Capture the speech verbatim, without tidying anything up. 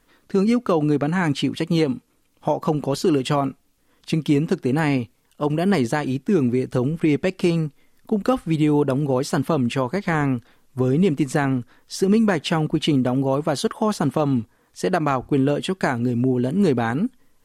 thường yêu cầu người bán hàng chịu trách nhiệm. Họ không có sự lựa chọn. Chứng kiến thực tế này, ông đã nảy ra ý tưởng về hệ thống Repacking, cung cấp video đóng gói sản phẩm cho khách hàng với niềm tin rằng sự minh bạch trong quy trình đóng gói và xuất kho sản phẩm sẽ đảm bảo quyền lợi cho cả người mua lẫn người bán.